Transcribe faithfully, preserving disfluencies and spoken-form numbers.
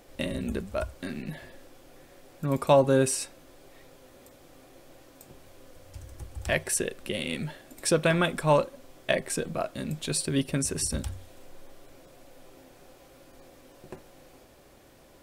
and a button. And we'll call this exit game, except I might call it exit button just to be consistent.